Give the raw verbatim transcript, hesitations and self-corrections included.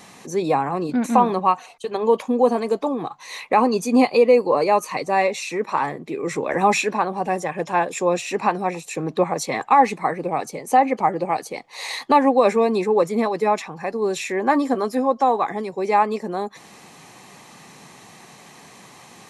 子一样，然后你放的话就能够通过它那个洞嘛。然后你今天 A 类果要采摘十盘，比如说，然后十盘的话，他假设他说十盘的话是什么多少钱，二十盘是多少钱，三十盘是多少钱。那如果说你说我今天我就要敞开肚子吃，那你可能最后到晚上你回家，你可能